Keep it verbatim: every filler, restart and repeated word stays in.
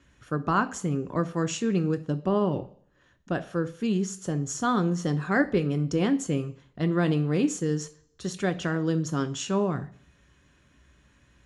for boxing or for shooting with the bow, but for feasts and songs and harping and dancing and running races to stretch our limbs on shore.